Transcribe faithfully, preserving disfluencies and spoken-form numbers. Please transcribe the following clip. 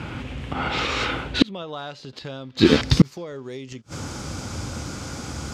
This is my last attempt before I rage again.